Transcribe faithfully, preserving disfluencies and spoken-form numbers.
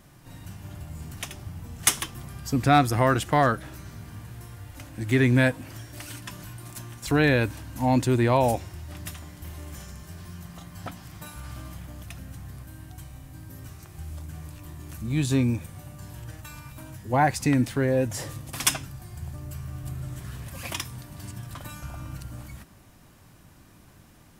Sometimes the hardest part is getting that thread onto the awl. Using waxed in threads